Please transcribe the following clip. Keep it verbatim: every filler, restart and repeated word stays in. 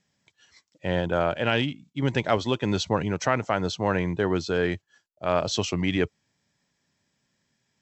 And uh, and I even think I was looking this morning, you know, trying to find this morning, there was a, uh, a social media